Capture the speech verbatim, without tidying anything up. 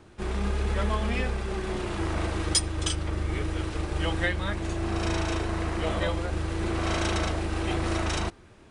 Come on in. You okay, Mike? You okay with that?